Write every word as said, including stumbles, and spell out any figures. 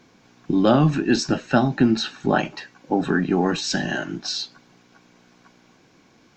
Love is the falcon's flight over your sands.